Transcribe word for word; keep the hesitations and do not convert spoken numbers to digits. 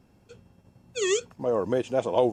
Mai ora meci nessa lá.